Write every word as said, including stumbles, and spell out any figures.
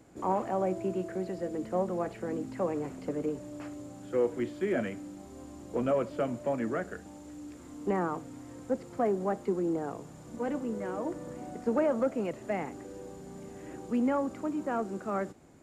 All L A P D cruisers have been told to watch for any towing activity. So if we see any, we'll know it's some phony record. Now, let's play What Do We Know? What do we know? It's a way of looking at facts. We know twenty thousand cars